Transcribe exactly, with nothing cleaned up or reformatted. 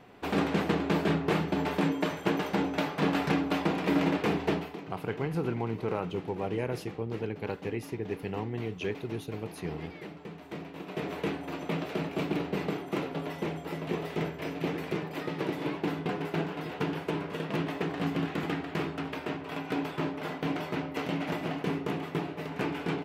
La frequenza del monitoraggio può variare a seconda delle caratteristiche dei fenomeni oggetto di osservazione.